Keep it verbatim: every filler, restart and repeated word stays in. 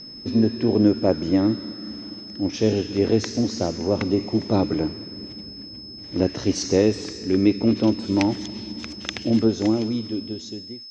ne tourne pas bien, on cherche des responsables, voire des coupables. La tristesse, le mécontentement ont besoin, oui, de, de se défouler.